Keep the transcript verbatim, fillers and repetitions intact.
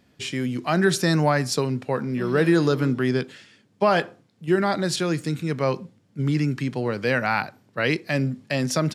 issue. You understand why it's so important. You're ready to live and breathe it, but you're not necessarily thinking about meeting people where they're at, right? And and sometimes